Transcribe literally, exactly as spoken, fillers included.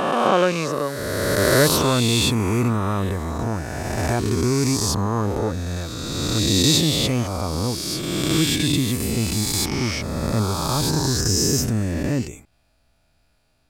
explanation waiting around every corner. Adaptability is more important than ever. When conditions change without notice, quick strategic thinking is crucial, and with obstacles consistently ending,